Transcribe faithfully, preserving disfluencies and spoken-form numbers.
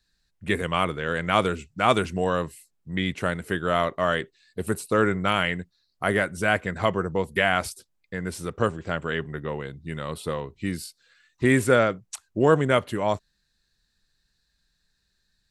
get him out of there. And now there's now there's more of me trying to figure out, all right, if it's third and nine, I got Zach and Hubbard are both gassed, and this is a perfect time for Abram to go in, you know. So he's he's uh warming up to all